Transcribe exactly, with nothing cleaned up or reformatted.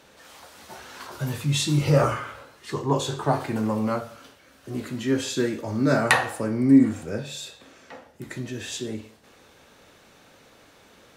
And if you see here, it's got lots of cracking along there. And you can just see on there, if I move this, you can just see